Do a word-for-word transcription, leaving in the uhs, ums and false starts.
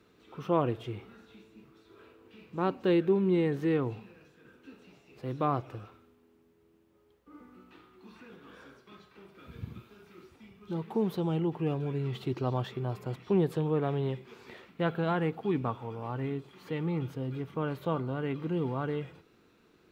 Cu șoarecii. Bată-i Dumnezeu să-i bată. Dar cum să mai lucru eu am liniștit la mașina asta? Spuneți-mi voi la mine. Ia că are cuib acolo, are semință de floare soarelui, are grâu, are